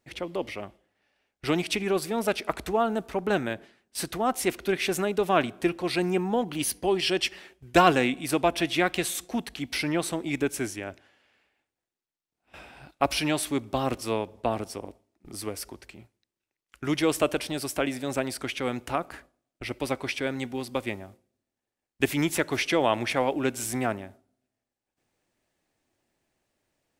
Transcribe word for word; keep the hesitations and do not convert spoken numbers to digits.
chciał dobrze. Że oni chcieli rozwiązać aktualne problemy, sytuacje, w których się znajdowali, tylko że nie mogli spojrzeć dalej i zobaczyć, jakie skutki przyniosą ich decyzje. A przyniosły bardzo, bardzo złe skutki. Ludzie ostatecznie zostali związani z Kościołem tak, że poza Kościołem nie było zbawienia. Definicja Kościoła musiała ulec zmianie.